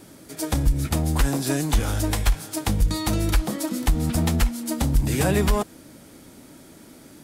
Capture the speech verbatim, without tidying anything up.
kwenze njani ndigalibona